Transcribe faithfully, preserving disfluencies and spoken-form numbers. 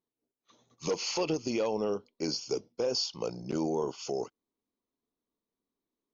The foot of the owner is the best manure for